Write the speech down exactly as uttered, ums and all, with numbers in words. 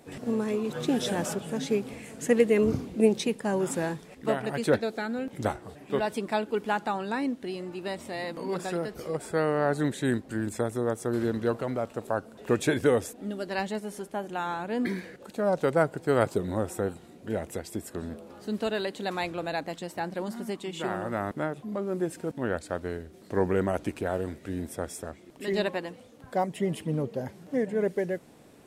Mai cinci la sută și să vedem din ce cauză. Vă da, plătiți acea... pe tot anul? Da. Tot. Luați în calcul plata online prin diverse o modalități? Să, o să ajung și prin să, să vedem. Deocamdată fac procedos. Nu vă deranjează să stați la rând? Câteodată, da, câteodată. Nu, asta viața, știți cum e. Sunt orele cele mai aglomerate acestea, între unsprezece și da, unu. Da, dar mă gândesc că nu e așa de problematic chiar în privința asta. Merge repede. Cam cinci minute. Merge repede.